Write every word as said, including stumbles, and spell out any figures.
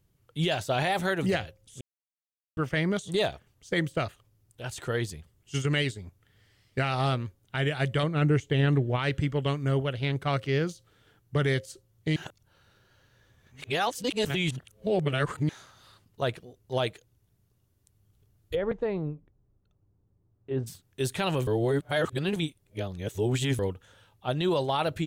Yes, I have heard of yeah. that. Super famous? Yeah. Same stuff. That's crazy. Which is amazing. Yeah, um, I, I don't understand why people don't know what Hancock is, but it's... Yeah, I was thinking these... Oh, but I... Like, like, everything is is kind of a... I knew a lot of people